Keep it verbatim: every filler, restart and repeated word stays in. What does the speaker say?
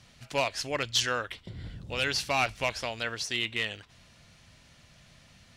bucks. What a jerk. Well, there's five bucks I'll never see again.